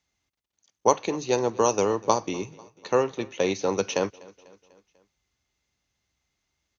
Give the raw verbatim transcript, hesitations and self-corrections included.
Watkins' younger brother, Bobby, currently plays on the championship team.